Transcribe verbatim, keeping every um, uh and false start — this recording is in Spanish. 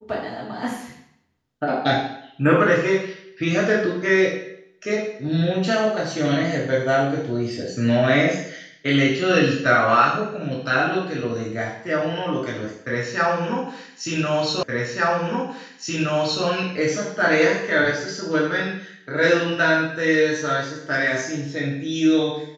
para nada más. No, pero es que fíjate tú que, que muchas ocasiones es verdad lo que tú dices, no es el hecho del trabajo como tal lo que lo desgaste a uno, lo que lo estrese a uno, sino son, estrese a uno, sino son esas tareas que a veces se vuelven redundantes, a veces tareas sin sentido.